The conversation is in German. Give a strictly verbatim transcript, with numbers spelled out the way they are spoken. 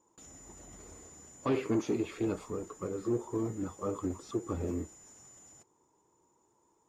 Euch wünsche ich viel Erfolg bei der Suche nach euren Superhelden.